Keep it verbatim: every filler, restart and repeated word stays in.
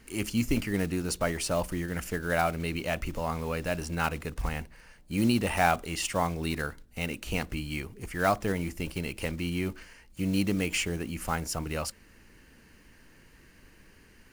if you think you're going to do this by yourself or you're going to figure it out and maybe add people along the way, that is not a good plan. You need to have a strong leader, and it can't be you. If you're out there and you're thinking it can be you, you need to make sure that you find somebody else.